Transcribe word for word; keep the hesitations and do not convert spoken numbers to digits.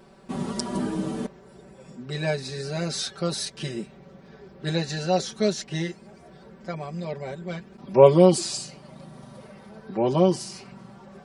Bielajiszkowski. Bielajiszkowski. Tamam, normal ben. Bolos. Bolos.